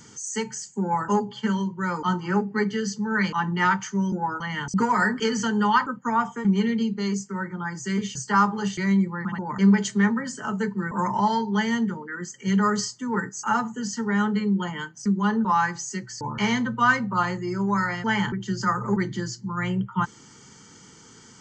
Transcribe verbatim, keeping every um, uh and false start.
six four Oak Hill Road on the Oak Ridges Moraine on natural war lands. GORG is a not-for-profit community-based organization established January fourth, in which members of the group are all landowners and are stewards of the surrounding lands in one five six four and abide by the O R M plan, which is our Oak Ridges Moraine Con